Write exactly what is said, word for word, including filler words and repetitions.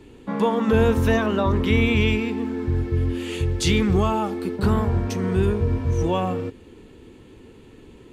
Pour me faire languir, dis-moi que quand tu me vois